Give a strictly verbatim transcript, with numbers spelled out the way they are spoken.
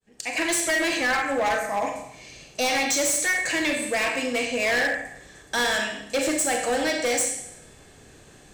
I kind of spread my hair out in a waterfall, and I just start kind of wrapping the hair. Um, if it's like going like this,